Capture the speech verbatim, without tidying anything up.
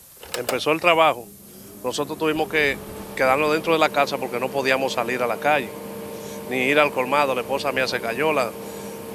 Empezó el trabajo, nosotros tuvimos que quedarnos dentro de la casa porque no podíamos salir a la calle, ni ir al colmado. La esposa mía se cayó, la,